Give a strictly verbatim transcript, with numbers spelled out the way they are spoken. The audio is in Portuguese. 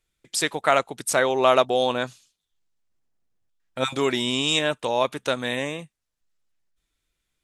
Sei que o cara com o pizzaiolo lá era bom, né? Andorinha, top também.